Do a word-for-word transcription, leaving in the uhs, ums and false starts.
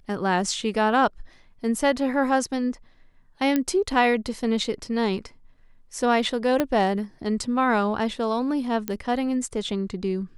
At last she got up, and said to her husband, "I am too tired to finish it tonight, so I shall go to bed, and tomorrow I shall only have the cutting and stitching to do."